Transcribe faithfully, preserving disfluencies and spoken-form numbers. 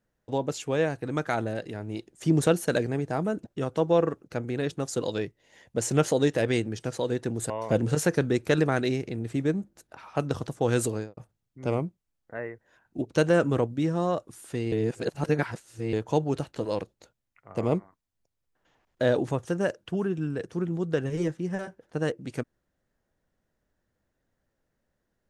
الموضوع بس شويه هكلمك على، يعني في مسلسل اجنبي اتعمل يعتبر كان بيناقش نفس القضيه، بس نفس قضيه عبيد مش نفس قضيه المسلسل. اه. فالمسلسل كان بيتكلم عن ايه؟ ان في بنت حد خطفها وهي صغيره. امم. تمام. ايوه. وابتدى مربيها في في تنجح في قبو تحت الارض. تمام. اه. آه فابتدى طول ال... طول المده اللي هي فيها ابتدى بيكمل